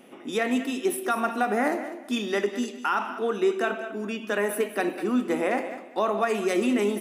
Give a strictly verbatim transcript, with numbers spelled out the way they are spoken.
यानी कि इसका मतलब है कि लड़की आपको लेकर पूरी तरह से कंफ्यूज्ड है और वह यही नहीं